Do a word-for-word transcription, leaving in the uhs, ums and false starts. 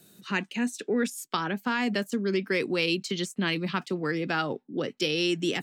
podcast or Spotify, that's a really great way to just not even have to worry about what day the